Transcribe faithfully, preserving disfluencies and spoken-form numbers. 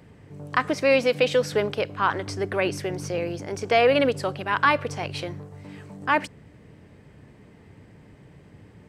Aquasphere is the official swim kit partner to the Great Swim series, and today we're going to be talking about eye protection. Eye